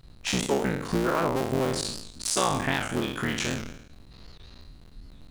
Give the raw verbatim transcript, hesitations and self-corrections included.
she spoke in a clear, audible voice, some half-witted creature.